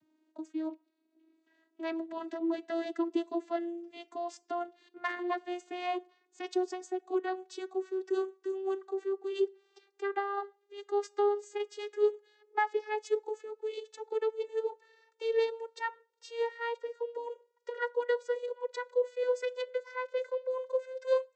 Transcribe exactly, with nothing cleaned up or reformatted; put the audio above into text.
cổ phiếu. Ngày bốn tháng mười tới, công ty cổ phần EcoStone, mã là vê xê en, sẽ cho danh sách cổ đông chia cổ phiếu thưởng từ nguồn cổ phiếu quỹ. Theo đó, EcoStone sẽ chia thưởng ba phẩy hai triệu cổ phiếu quỹ cho cổ đông hiện hữu, tỷ lệ một trăm chia hai phẩy không bốn, tức là cổ đông sở hữu một trăm cổ phiếu sẽ nhận được hai phẩy không bốn cổ phiếu thưởng.